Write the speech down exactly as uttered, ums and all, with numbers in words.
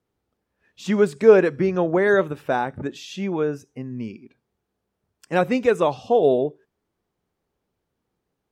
She was good at being aware of the fact that she was in need. And I think as a whole,